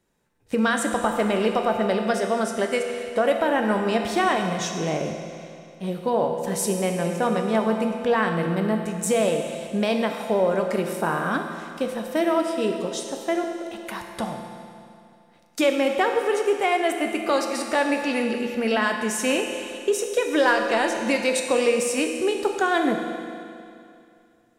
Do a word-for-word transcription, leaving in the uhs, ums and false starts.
Θυμάσαι Παπαθεμελή, Παπαθεμελή που μαζευόμαστε στις πλατείες. Τώρα η παρανομία ποια είναι, σου λέει. Εγώ θα συνεννοηθώ με μια wedding planner, με ένα ντι τζέι, με ένα χώρο κρυφά και θα φέρω όχι είκοσι, θα φέρω εκατό. Και μετά που βρίσκεται ένας θετικός και σου κάνει χνηλάτιση, είσαι και βλάκας, διότι έχεις κολλήσει, μην το κάνετε.